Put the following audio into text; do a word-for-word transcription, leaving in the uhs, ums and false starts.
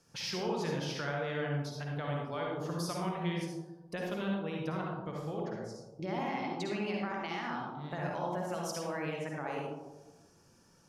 shores in Australia and, and going global from someone who's definitely done it before dressing. Yeah, doing it right now. Mm. The author self story is a great